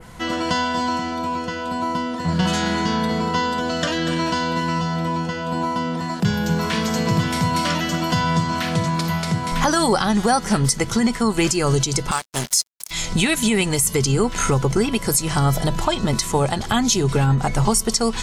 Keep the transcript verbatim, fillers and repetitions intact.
Hello and welcome to the Clinical Radiology Department. You're viewing this video probably because you have an appointment for an angiogram at the hospital